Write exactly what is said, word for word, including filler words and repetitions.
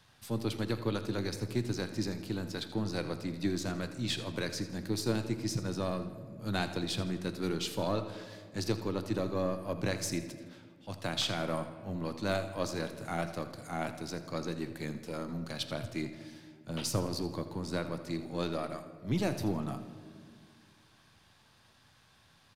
Fontos, mert gyakorlatilag ezt a kétezer-tizenkilences konzervatív győzelmet is a Brexitnek köszönhetik, hiszen ez a ön által is említett vörös fal, ez gyakorlatilag a, a Brexit hatására omlott le, azért álltak át ezek az egyébként munkáspárti szavazók a konzervatív oldalra. Mi lett volna,